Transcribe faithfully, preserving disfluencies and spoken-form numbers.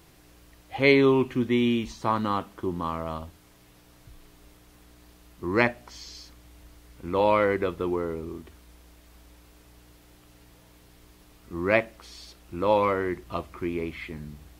Hail to thee, Sanat Kumara, Rex, Lord of the world. Rex, Lord of creation.